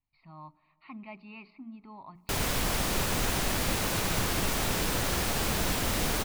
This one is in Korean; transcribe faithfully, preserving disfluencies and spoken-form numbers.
그래서 한 가지의 승리도 얻지